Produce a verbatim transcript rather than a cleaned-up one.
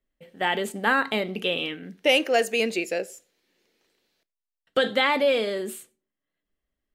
That is not Endgame. Thank lesbian Jesus. But that is